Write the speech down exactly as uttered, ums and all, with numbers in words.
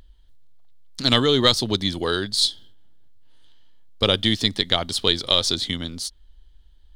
And I really wrestle with these words, but I do think that God displays us as humans